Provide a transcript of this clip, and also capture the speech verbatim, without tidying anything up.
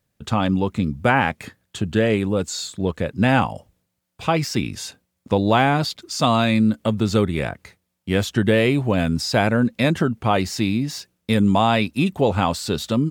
A time looking back. Today, let's look at now. Pisces, the last sign of the zodiac. Yesterday, when Saturn entered Pisces, in my equal house system,